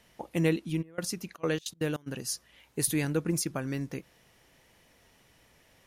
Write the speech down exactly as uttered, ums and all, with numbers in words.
en el University College de Londres, estudiando principalmente